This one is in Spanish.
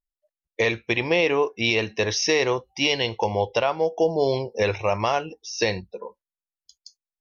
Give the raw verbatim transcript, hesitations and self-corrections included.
El primero y el tercero tienen como tramo común el ramal Centro.